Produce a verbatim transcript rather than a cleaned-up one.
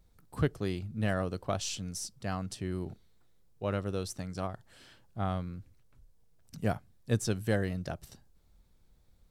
quickly narrow the questions down to whatever those things are. Um, yeah, it's a very in-depth